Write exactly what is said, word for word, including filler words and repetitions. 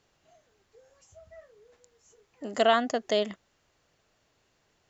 гранд отель